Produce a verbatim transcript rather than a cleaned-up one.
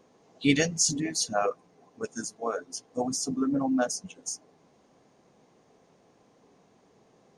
He didn't seduce her with his words, but with subliminal messages.